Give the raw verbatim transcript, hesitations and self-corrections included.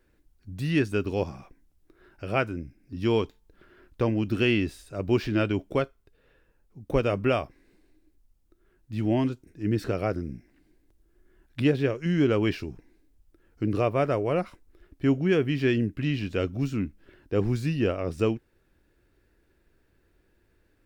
Dies da droha. Raden, yot, tammoù dreiz a bochenado kwad, kwad a bla. Diwandet e meska raden. Gerger uel a wecho. Un dravad a walach, pe o gouia vije implijet a gouzoul da houzia ar zaout.